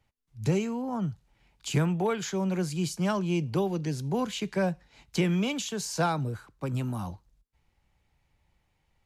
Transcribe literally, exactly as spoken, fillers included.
Да и он, чем больше он разъяснял ей доводы сборщика, тем меньше сам их понимал.